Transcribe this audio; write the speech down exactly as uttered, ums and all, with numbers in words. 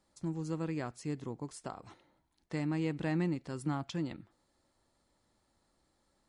osnovu za varijacije drugog stava. Tema je bremenita značenjem.